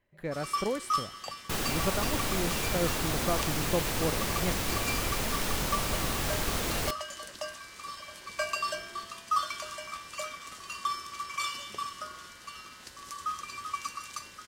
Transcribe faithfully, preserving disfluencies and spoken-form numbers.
расстройство. Не потому, что я считаю, что Лукаку не в топ-форме. Нет.